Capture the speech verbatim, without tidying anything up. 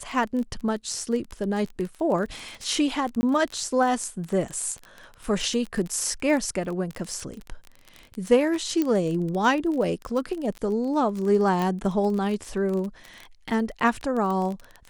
hadn't much sleep the night before, she had much less this, for she could scarce get a wink of sleep. There she lay wide awake, looking at the lovely lad the whole night through, and after all,